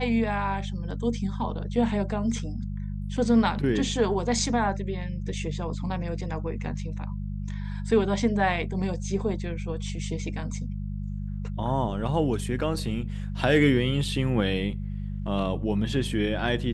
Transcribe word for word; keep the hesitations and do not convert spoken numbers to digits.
遇啊什么的都挺好的，居然还有钢琴。说真的，就对，是我在西班牙这边的学校，我从来没有见到过有钢琴房，所以我到现在都没有机会，就是说去学习钢琴。哦，然后我学钢琴还有一个原因是因为，呃，我们是学 I T